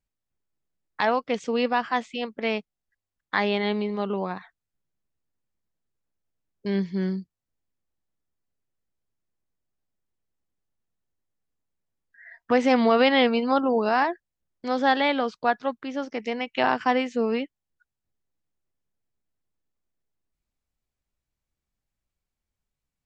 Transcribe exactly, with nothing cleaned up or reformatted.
Algo que sube y baja siempre ahí en el mismo lugar. Ujú. Pues se mueve en el mismo lugar. No sale de los cuatro pisos que tiene que bajar y subir.